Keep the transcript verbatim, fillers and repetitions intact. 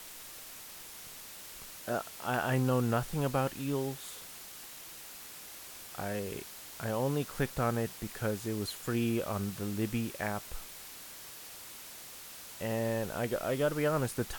Uh, I, I know nothing about eels. I I only clicked on it because it was free on the Libby app. And I, I gotta be honest, the